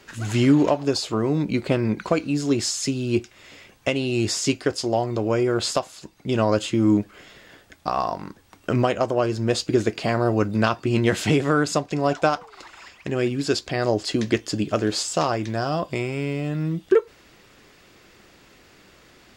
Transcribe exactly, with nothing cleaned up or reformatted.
view of this room, you can quite easily see any secrets along the way or stuff, you know, that you um, might otherwise miss because the camera would not be in your favor or something like that. Anyway, use this panel to get to the other side now, and bloop.